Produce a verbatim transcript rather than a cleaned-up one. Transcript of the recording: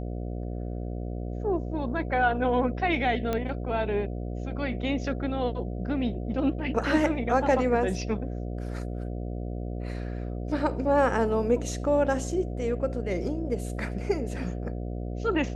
そうそう、なんかあの、海外のよくある、すごい原色のグミ、いろんな色のグミがわ刺かさりってたます。りします。まあ、まあ、あの、メキシコらしいっていうことでいいんですかね、じゃあ。そうです